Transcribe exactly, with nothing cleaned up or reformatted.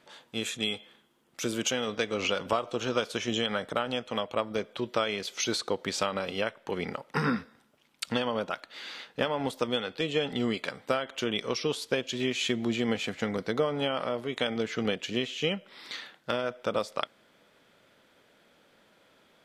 Jeśli przyzwyczajony do tego, że warto czytać, co się dzieje na ekranie, to naprawdę tutaj jest wszystko pisane jak powinno. No i mamy tak, ja mam ustawiony tydzień i weekend, tak, czyli o szóstej trzydzieści budzimy się w ciągu tygodnia, a w weekend o siódmej trzydzieści. Teraz tak.